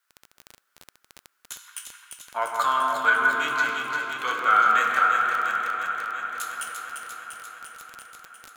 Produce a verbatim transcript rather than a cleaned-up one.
ọ̀kan pẹ̀lú méjì dọ́gba mẹ́ta.